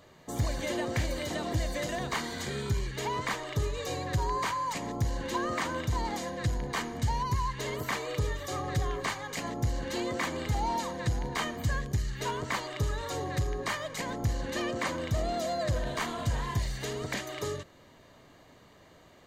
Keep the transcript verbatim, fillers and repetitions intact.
Swing it up, hit it up, live it up.